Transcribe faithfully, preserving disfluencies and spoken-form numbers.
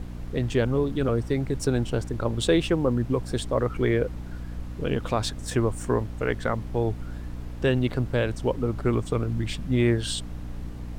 in general. You know, I think it's an interesting conversation when we've looked historically at when your classic two up front, for example, then you compare it to what Liverpool have done in recent years.